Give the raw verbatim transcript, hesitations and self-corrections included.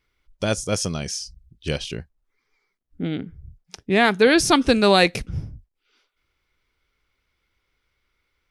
That's that's a nice gesture. Hmm. Yeah, there is something to like.